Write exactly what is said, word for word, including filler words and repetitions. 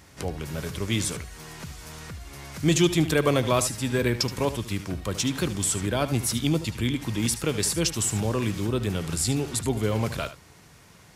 pogled na retrovizor. Međutim, treba naglasiti da je reč o prototipu, pa će Ikarbusovi radnici imati priliku da isprave sve što su morali da urade na brzinu zbog veoma kratkog